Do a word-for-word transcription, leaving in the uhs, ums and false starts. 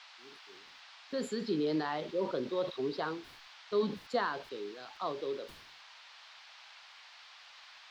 这十几年来，有很多同乡都嫁给了澳洲的。